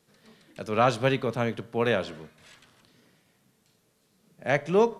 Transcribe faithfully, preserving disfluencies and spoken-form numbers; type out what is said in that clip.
এত রাশভারী কথা আমি একটু পরে আসব। এক লোক